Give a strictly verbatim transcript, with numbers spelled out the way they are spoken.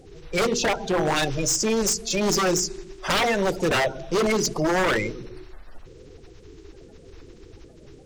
in chapter one, he sees Jesus high and lifted up in his glory.